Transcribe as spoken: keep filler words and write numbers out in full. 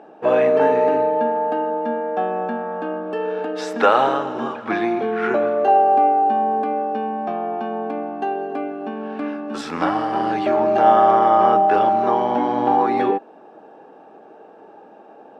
Войны стало ближе. Знаю, надо мною